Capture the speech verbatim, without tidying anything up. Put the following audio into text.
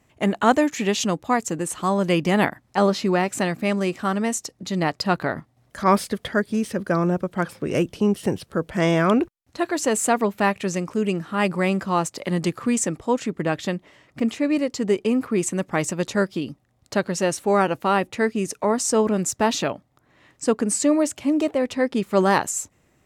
and other traditional parts of this holiday dinner. L S U X Center family economist Jeanette Tucker. Cost of turkeys have gone up approximately eighteen cents per pound. Tucker says several factors, including high grain cost and a decrease in poultry production, contributed to the increase in the price of a turkey. Tucker says four out of five turkeys are sold on special, so consumers can get their turkey for less.